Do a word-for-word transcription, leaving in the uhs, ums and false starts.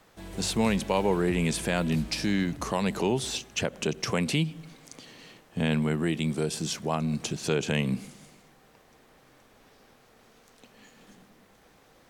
This morning's Bible reading is found in Second Chronicles chapter twenty, and we're reading verses one to thirteen.